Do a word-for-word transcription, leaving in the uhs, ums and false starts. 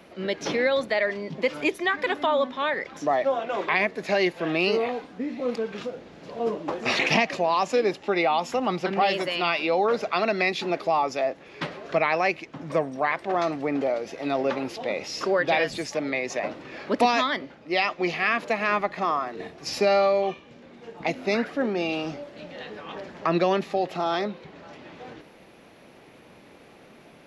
materials that are, that it's not going to fall apart. Right. I have to tell you, for me, that closet is pretty awesome. I'm surprised Amazing. It's not yours. I'm going to mention the closet, but I like the wraparound windows in the living space. Gorgeous. That is just amazing. What's but, a con? Yeah, we have to have a con. So I think for me, I'm going full time.